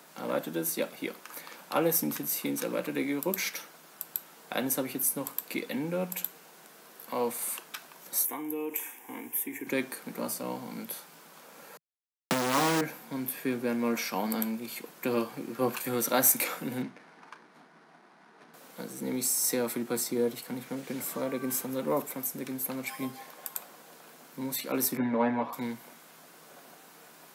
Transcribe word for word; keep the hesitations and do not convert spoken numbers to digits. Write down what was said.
Erweitertes, ja, hier. Alle sind jetzt hier ins Erweiterte gerutscht. Eines habe ich jetzt noch geändert auf Standard, ein Psychodeck mit Wasser und und wir werden mal schauen eigentlich, ob da überhaupt wir was reißen können. Also es ist nämlich sehr viel passiert. Ich kann nicht mehr mit dem Feuerdeck in Standard oder Pflanzendeck in Standard spielen. Da muss ich alles wieder neu machen.